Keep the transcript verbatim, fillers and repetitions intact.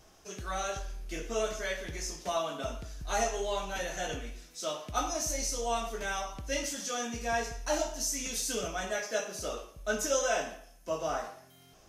the garage, get a put on tractor, and get some plowing done. I have a long night ahead of me. So I'm going to say so long for now. Thanks for joining me, guys. I hope to see you soon on my next episode. Until then, bye-bye.